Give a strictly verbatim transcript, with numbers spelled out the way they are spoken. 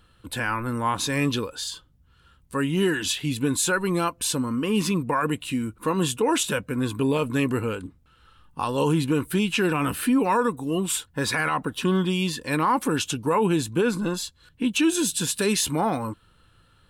town in Los Angeles. For years, he's been serving up some amazing barbecue from his doorstep in his beloved neighborhood. Although he's been featured on a few articles, has had opportunities and offers to grow his business, he chooses to stay small.